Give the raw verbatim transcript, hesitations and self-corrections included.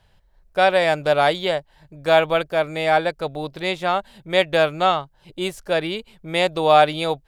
घरै अंदर आइयै गड़बड़ करने आह्‌ले कबूतरें शा में डरना आं। इस करी में दोआरियें उप्पर